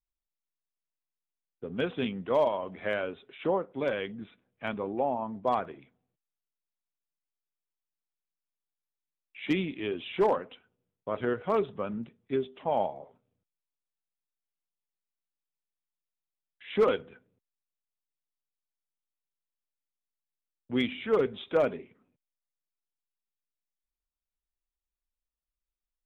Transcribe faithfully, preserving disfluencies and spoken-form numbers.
The missing dog has short legs and a long body. She is short, but her husband is tall. Should. We should study.